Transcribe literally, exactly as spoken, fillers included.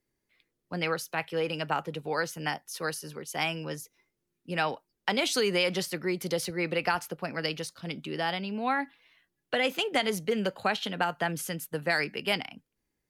when they were speculating about the divorce, and that sources were saying was, you know, initially they had just agreed to disagree, but it got to the point where they just couldn't do that anymore. But I think that has been the question about them since the very beginning.